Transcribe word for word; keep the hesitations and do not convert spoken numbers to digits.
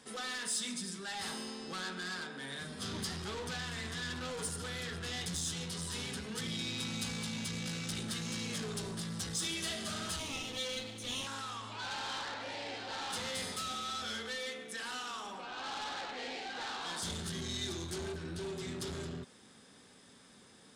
Why she just laugh? Why not, man? Nobody I know swears that your shit is even real. She's a Barbie doll. Barbie doll. Yeah, Barbie doll. Barbie doll. She's real good looking.